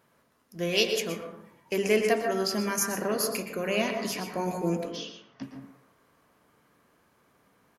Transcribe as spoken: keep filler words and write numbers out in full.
De hecho, el delta produce más arroz que Corea y Japón juntos.